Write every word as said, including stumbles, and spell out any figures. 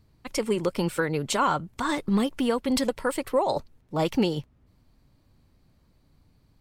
Actively looking for a new job, but might be open to the perfect role, like me.